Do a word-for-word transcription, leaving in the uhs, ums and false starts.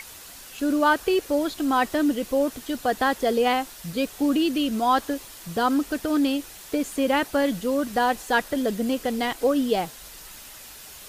शुरुआती postmortem report च पता चलेआ ऐ जे कुड़ी दी मौत दम घटोने ते सिरै पर जोरदार सट्ट लग्गने कन्नै होई ऐ।